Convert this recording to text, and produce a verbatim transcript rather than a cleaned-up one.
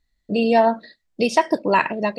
đi ờ, đi xác thực lại là